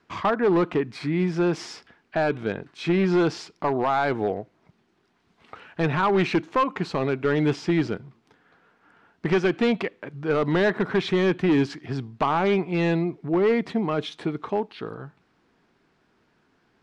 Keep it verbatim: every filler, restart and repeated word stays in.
hard to look at Jesus' advent, Jesus' arrival, and how we should focus on it during this season. Because I think the American Christianity is, is buying in way too much to the culture